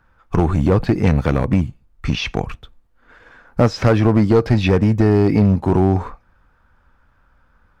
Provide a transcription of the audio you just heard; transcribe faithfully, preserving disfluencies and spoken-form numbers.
روحیات انقلابی پیش برد. از تجربیات جدید این گروه